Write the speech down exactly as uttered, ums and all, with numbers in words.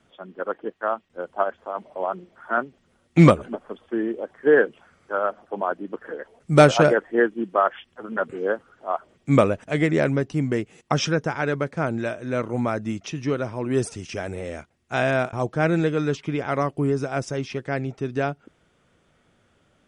چەندگەڕەکێکە تا ئێستا ئەوان هەن مەترسی ئەکرێت کە ڕۆمادی بکرێت باشە ئەگەر هێزی باشتر نەبێ بەڵێ ئەگەر یارمەتیم بێ عەشرەتە عەرەبەکان لە ڕۆمادی چ جۆرە هەڵوێستێکیان هەیە؟ ئایا هاوکارن لەگەڵ لەشکری عێراق و هێزە ئاسایشیەکانی تردا؟